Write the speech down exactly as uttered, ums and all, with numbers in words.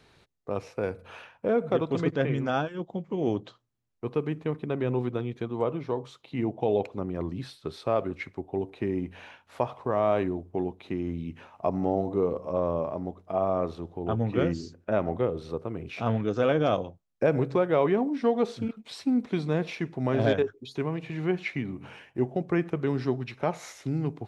Tá certo. É, cara, eu Depois que também eu tenho. terminar, eu compro outro. Eu também tenho aqui na minha nuvem da Nintendo vários jogos que eu coloco na minha lista, sabe? Eu, tipo, eu coloquei Far Cry, eu coloquei Among, uh, Among Us, eu Among coloquei. Us? É, Among Us, exatamente. Among Us é legal. É muito legal. E é um jogo assim simples, né? Tipo, mas é É. extremamente divertido. Eu comprei também um jogo de cassino por